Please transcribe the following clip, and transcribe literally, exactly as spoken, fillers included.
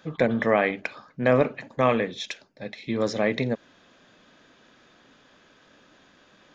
Newton Wright never acknowledged that he was writing a